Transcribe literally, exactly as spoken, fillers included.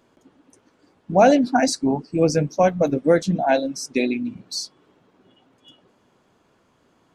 While in high school, he was employed by the Virgin Islands Daily News.